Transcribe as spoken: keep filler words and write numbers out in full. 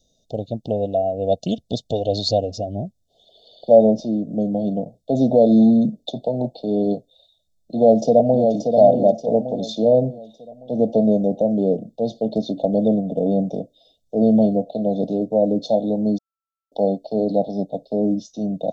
por ejemplo, de la de batir, pues podrías usar esa, ¿no? Claro, sí, me imagino. Pues igual, supongo que igual será muy Igual será eficaz muy, la será muy, proporción, igual será muy. pues dependiendo también, pues porque estoy cambiando el ingrediente. Pues me imagino que no sería igual echar lo mismo, puede que la receta quede distinta.